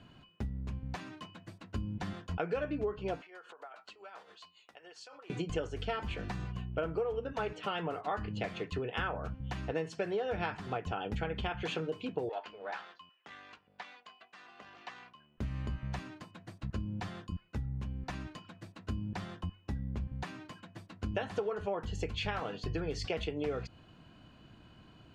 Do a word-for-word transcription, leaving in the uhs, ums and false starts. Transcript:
I'm going to be working up here for about two hours, and there's so many details to capture, but I'm going to limit my time on architecture to an hour, and then spend the other half of my time trying to capture some of the people walking around. That's the wonderful artistic challenge to doing a sketch in New York City.